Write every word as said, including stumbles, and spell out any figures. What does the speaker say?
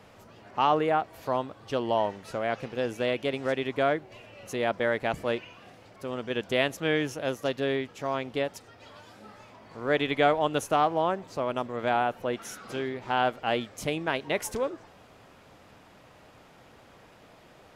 Alia from Geelong. So our competitors there getting ready to go. See our Berwick athlete doing a bit of dance moves as they do try and get ready to go on the start line. So a number of our athletes do have a teammate next to them.